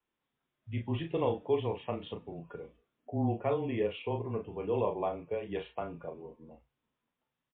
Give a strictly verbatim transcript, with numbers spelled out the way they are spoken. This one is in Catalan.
Dipositen el cos al Sant Sepulcre, col·locant-li a sobre una tovallola blanca i es tanca l'urna.